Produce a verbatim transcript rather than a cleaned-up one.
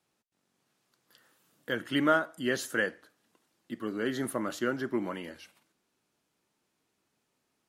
El clima hi és fred, i produeix inflamacions i pulmonies.